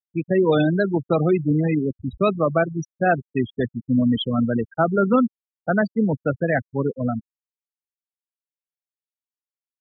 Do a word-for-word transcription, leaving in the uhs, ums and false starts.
فیفای آینده گفتارهای دنیای اقتصاد و برگ سرد پیشکش شما می شوند، ولی قبل از آن تنشی مختصر اخبار عالم.